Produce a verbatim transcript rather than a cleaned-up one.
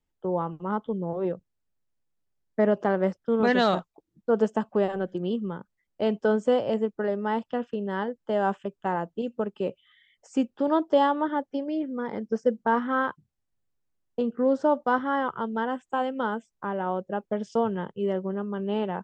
tú amas a tu novio, pero tal vez tú no te estás, Bueno, no te estás cuidando a ti misma. Entonces, es, el problema es que al final te va a afectar a ti, porque si tú no te amas a ti misma, entonces vas a, incluso vas a amar hasta de más a la otra persona y de alguna manera